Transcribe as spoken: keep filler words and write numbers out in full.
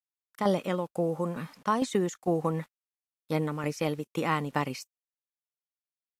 Tälle elokuuhun tai syyskuuhun, Jenna-Mari selvitti ääni väristä.